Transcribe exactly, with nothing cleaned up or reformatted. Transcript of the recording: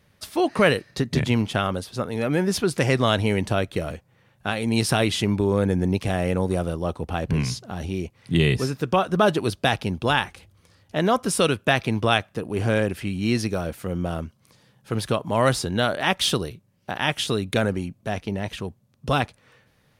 Full credit to, to yeah. Jim Chalmers for something. I mean, this was the headline here in Tokyo, uh, in the Asahi Shimbun and the Nikkei and all the other local papers mm. uh, here. Yes. Was that the, bu- the budget was back in black, and not the sort of back in black that we heard a few years ago from um, from Scott Morrison. No, actually, uh, actually going to be back in actual black.